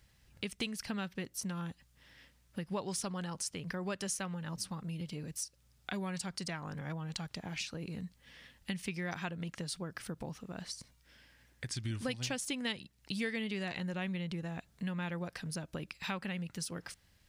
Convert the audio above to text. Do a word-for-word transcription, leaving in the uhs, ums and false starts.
if things come up, it's not like, what will someone else think, or what does someone else want me to do? It's, I want to talk to Dallin, or I want to talk to Ashley, and, and figure out how to make this work for both of us. It's a beautiful like thing. Trusting that you're going to do that and that I'm going to do that no matter what comes up. Like, how can I make this work